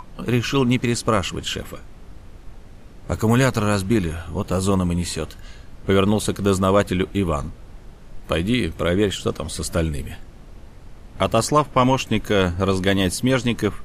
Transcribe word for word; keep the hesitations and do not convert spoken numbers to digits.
Решил не переспрашивать шефа. Аккумулятор разбили, вот озоном и несет. Повернулся к дознавателю Иван. Пойди проверь, что там с остальными. Отослав помощника разгонять смежников,